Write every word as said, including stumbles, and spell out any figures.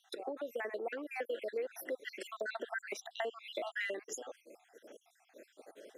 Strobel seine langjährige Lebensgeschichte habe ich eingestellt.